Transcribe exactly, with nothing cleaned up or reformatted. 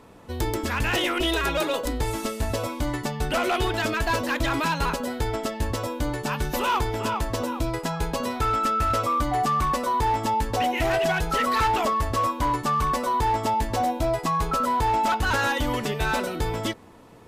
Kada yuni la lolo. Dolo muda madan kajamala. Aso. Bigi hadi ba chikato. Kada yuni la lolo.